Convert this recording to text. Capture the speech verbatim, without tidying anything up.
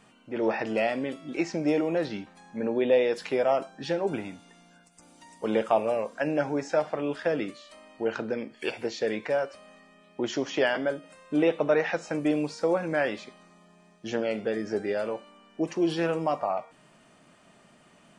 ديال واحد العامل الاسم ديالو نجيب من ولاية كيرال جنوب الهند، واللي قرر انه يسافر للخليج ويخدم في احدى الشركات ويشوف شي عمل اللي يقدر يحسن به مستواه المعيشي. جمع الباليزه ديالو وتوجه للمطار.